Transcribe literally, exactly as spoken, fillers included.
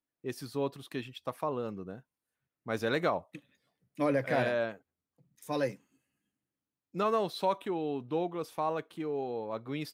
esses outros que a gente tá falando, né? Mas é legal. Olha, cara, é... fala aí. Não, não, só que o Douglas fala que o, a Gwen